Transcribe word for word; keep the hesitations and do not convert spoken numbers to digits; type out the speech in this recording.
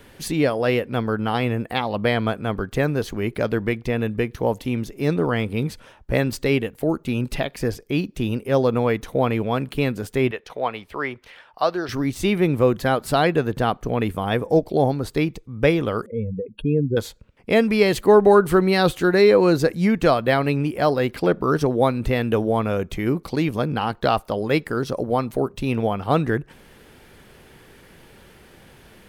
C L A at number nine and Alabama at number ten this week. Other Big Ten and Big twelve teams in the rankings: Penn State at fourteen, Texas eighteen, Illinois twenty-one, Kansas State at twenty-three. Others receiving votes outside of the top twenty-five: Oklahoma State, Baylor, and Kansas. N B A scoreboard from yesterday, it was Utah downing the L A Clippers, a one ten to one oh two. Cleveland knocked off the Lakers, a one fourteen to one hundred.